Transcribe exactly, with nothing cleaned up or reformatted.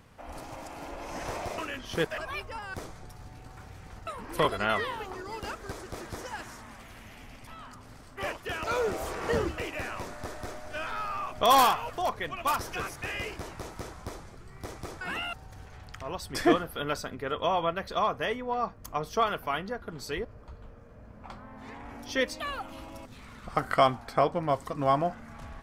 Shit. Fucking hell. Oh, fucking bastards! I lost my gun if, unless I can get up. Oh, my next. Oh, there you are. I was trying to find you. I couldn't see you. Shit! I can't help him. I've got no ammo.